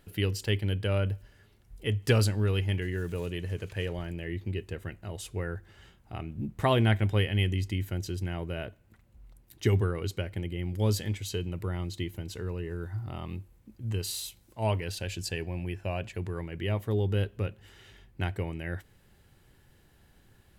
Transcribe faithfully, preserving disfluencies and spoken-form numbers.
the field's taken a dud, it doesn't really hinder your ability to hit a pay line there. You can get different elsewhere. Um, probably not going to play any of these defenses now that Joe Burrow is back in the game. Was interested in the Browns defense earlier um, this August, I should say, when we thought Joe Burrow might be out for a little bit, but not going there.